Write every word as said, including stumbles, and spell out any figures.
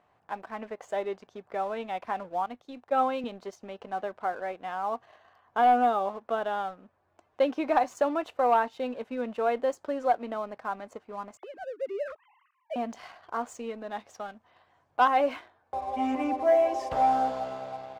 I'm kind of excited to keep going. I kind of want to keep going and just make another part right now. I don't know, but um, thank you guys so much for watching. If you enjoyed this, please let me know in the comments if you want to see another video. And I'll see you in the next one. Bye!